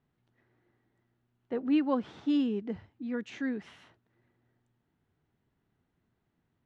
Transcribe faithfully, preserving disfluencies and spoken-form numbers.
that we will heed your truth,